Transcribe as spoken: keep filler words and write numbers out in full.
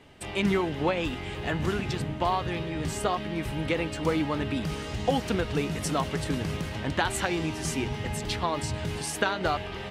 in your way and really just bothering you and stopping you from getting to where you want to be. Ultimately, it's an opportunity, and that's how you need to see it. It's a chance to stand up